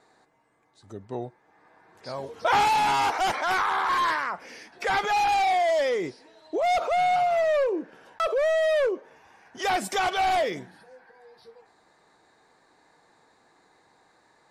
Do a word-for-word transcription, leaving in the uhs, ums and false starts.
It's a good ball. Goal. Ah! Gabby! Woohoo! Woohoo! Yes, Gabby!